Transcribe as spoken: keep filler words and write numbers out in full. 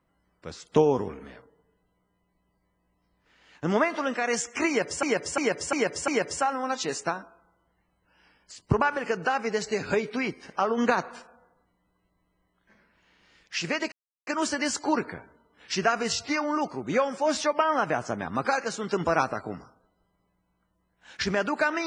păstorul meu. În momentul în care scrie, scrie, scrie, scrie, scrie psalmul acesta, probabil că David este hăituit, alungat. Și vede că nu se descurcă. Și David știe un lucru. Eu am fost cioban la viața mea, măcar că sunt împărat acum. Și mi-aduc aminte